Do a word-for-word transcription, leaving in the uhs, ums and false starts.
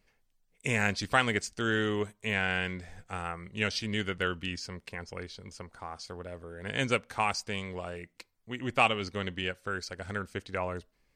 And she finally gets through, and, um, you know, she knew that there would be some cancellations, some costs or whatever. And it ends up costing, like, we, we thought it was going to be at first like one hundred fifty dollars.